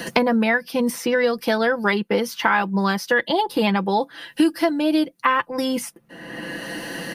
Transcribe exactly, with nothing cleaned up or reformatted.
an American serial killer, rapist, child molester, and cannibal who committed at least